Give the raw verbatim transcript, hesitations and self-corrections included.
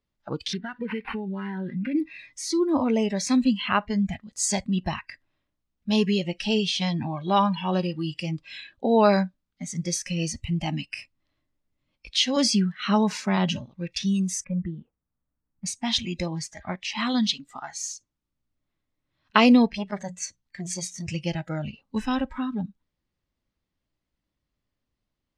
I would keep up with it for a while, and then sooner or later something happened that would set me back. Maybe a vacation or a long holiday weekend, or, as in this case, a pandemic. It shows you how fragile routines can be, especially those that are challenging for us. I know people that consistently get up early without a problem.